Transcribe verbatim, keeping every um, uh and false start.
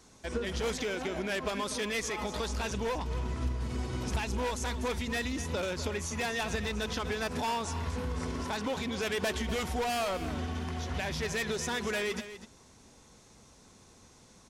Une chose que, que vous n'avez pas mentionné, c'est contre Strasbourg. Strasbourg, cinq fois finaliste euh, sur les six dernières années de notre championnat de France. Strasbourg qui nous avait battu deux fois, euh, chez elle de cinq, vous l'avez dit.